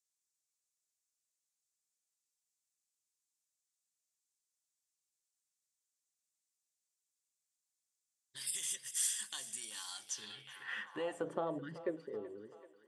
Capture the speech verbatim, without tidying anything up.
Hadi ya tüh. Neyse tamam başka bir şey olur.